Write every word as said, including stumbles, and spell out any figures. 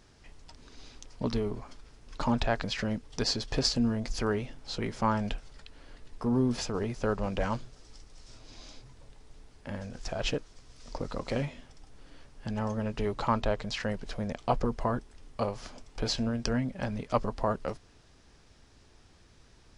We'll do contact constraint. This is piston ring three, so you find groove three, third one down, and attach it. Click OK. And now we're going to do contact constraint between the upper part of piston ring three and the upper part of